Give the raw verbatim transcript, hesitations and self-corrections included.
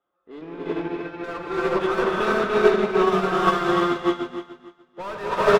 إنه